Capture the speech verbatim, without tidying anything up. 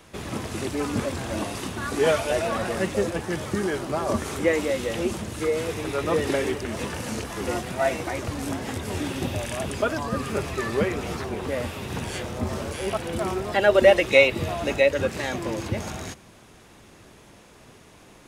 Yeah, I, I, can, I can feel it now. Yeah, yeah, yeah. There are not many people. But it's interesting, very interesting. Yeah. And over there the gate, the gate of the temple. Yeah.